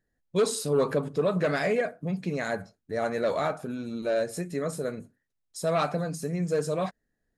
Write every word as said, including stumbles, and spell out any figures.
بص، هو كبطولات جماعيه ممكن يعدي، يعني لو قعد في السيتي مثلا سبع ثمان سنين زي صلاح